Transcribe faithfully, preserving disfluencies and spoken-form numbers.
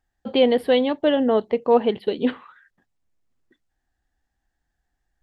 Tienes sueño, pero no te coge el sueño.